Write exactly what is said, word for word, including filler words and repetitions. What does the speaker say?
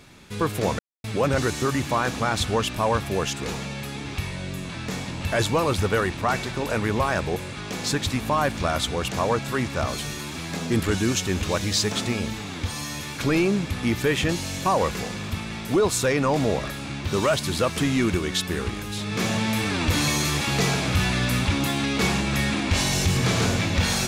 Performance one hundred thirty-five class horsepower four-stroke, as well as the very practical and reliable sixty-five class horsepower three thousand, introduced in twenty sixteen. Clean, efficient, powerful. We'll say no more. The rest is up to you to experience.